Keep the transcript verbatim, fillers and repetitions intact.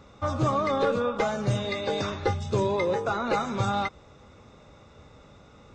घोर बने